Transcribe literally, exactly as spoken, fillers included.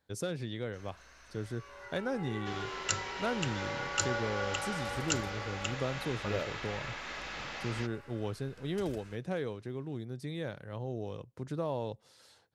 也算是一个人吧。就是，哎，那你，那你这个自己去露营的时候，你一般做什么活动啊？就是我先，因为我没太有这个露营的经验，然后我不知道，